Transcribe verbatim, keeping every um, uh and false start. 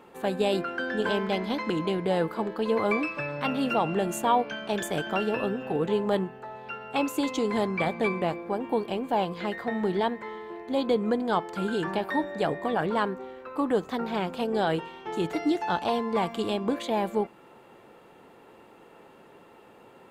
vài giây, nhưng em đang hát bị đều đều không có dấu ấn. Anh hy vọng lần sau em sẽ có dấu ấn của riêng mình. em xê truyền hình đã từng đoạt quán quân Án Vàng hai không một lăm. Lê Đình Minh Ngọc thể hiện ca khúc Dẫu Có Lỗi Lầm. Cô được Thanh Hà khen ngợi, chị thích nhất ở em là khi em bước ra vô